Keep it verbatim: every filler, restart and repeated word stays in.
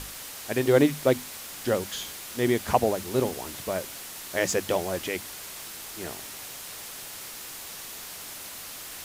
I didn't do any, like, jokes. Maybe a couple, like, little ones. But, like I said, don't let Jake, you know,